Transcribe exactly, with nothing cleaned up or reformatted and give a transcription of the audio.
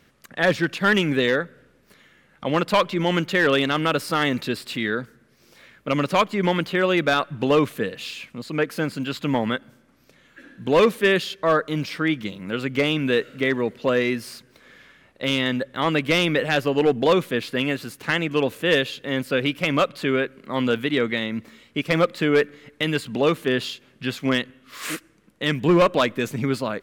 As you're turning there, I want to talk to you momentarily, and I'm not a scientist here, but I'm going to talk to you momentarily about blowfish. This will make sense in just a moment. Blowfish are intriguing. There's a game that Gabriel plays, and on the game it has a little blowfish thing. It's this tiny little fish, and so he came up to it on the video game. He came up to it, and this blowfish just went and blew up like this, and he was like,